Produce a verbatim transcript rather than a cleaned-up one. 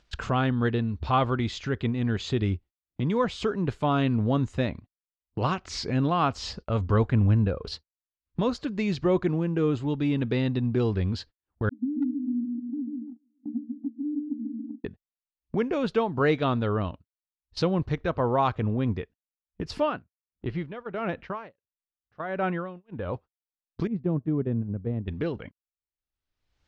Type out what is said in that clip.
crime-ridden, poverty-stricken inner city, and you are certain to find one thing: lots and lots of broken windows. Most of these broken windows will be in abandoned buildings where windows don't break on their own. Someone picked up a rock and winged it. It's fun. If you've never done it, try it. Try it on your own window. Please don't do it in an abandoned building.